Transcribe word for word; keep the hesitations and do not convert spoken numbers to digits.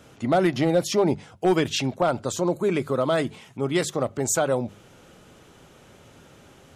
Di male generazioni over cinquanta sono quelle che oramai non riescono a pensare a un